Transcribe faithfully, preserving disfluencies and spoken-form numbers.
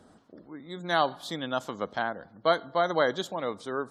you've now seen enough of a pattern. But by the way, I just want to observe